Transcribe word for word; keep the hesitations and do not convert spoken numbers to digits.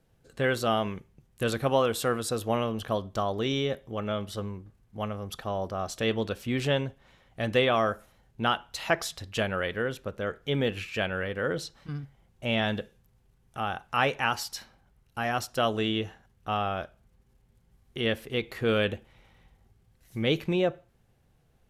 There's um there's a couple other services. One of them is called DALL-E. One of them one of them's called uh, Stable Diffusion, and they are not text generators, but they're image generators. Mm. And uh, I asked I asked DALL-E uh, if it could make me a